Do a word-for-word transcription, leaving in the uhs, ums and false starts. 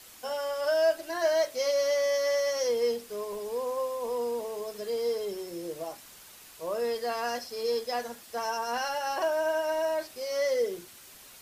Oi, da, she, já tá.